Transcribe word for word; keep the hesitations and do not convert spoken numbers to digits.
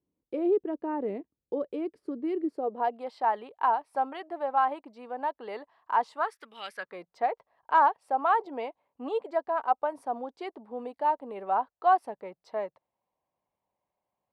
एहि प्रकारेँ ओ एक सुदीर्घ सौभाग्यशाली आ समृद्ध वैवाहिक जीवनक लेल आश्वस्त भऽ सकैत छथि आ समाजमे नीक जकाँ अपन समुचित भूमिकाक निर्वाह कऽ सकैत छथि।